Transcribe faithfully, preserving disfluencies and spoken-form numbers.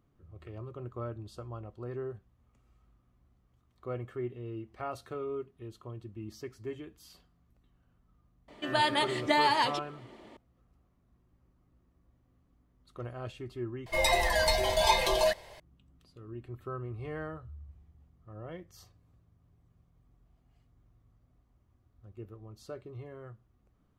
Okay, I'm going to go ahead and set mine up later. Go ahead and create a passcode. It's going to be six digits. And put in the first time. It's going to ask you to re so reconfirming here. All right. I'll give it one second here.